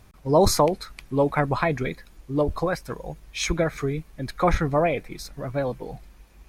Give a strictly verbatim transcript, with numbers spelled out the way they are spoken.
Low salt, low carbohydrate, low cholesterol, sugar-free and kosher varieties are available.